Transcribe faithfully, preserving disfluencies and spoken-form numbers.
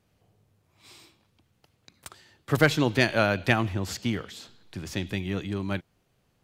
Professional da uh, downhill skiers do the same thing. You, you might